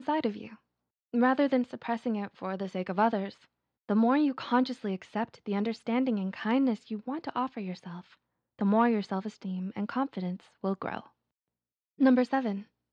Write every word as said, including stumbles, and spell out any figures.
inside of you. Rather than suppressing it for the sake of others, the more you consciously accept the understanding and kindness you want to offer yourself, the more your self-esteem and confidence will grow. Number seven,